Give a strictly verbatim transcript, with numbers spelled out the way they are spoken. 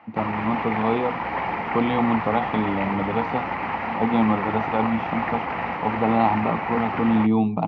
انت من وانت صغير كل يوم وانت رايح المدرسة، أجي من المدرسة أرمي الشنطة وأفضل ألعب بقى كورة طول اليوم بقى.